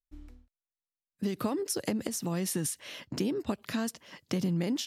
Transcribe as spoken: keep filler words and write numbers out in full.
Willkommen zu M S Voices, dem Podcast, der den Menschen